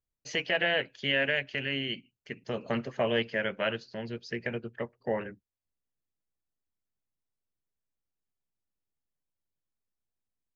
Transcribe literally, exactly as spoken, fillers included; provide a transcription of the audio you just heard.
Pensei que era, que era aquele. Que tu- quando tu falou aí que era vários tons, eu pensei que era do próprio Collor.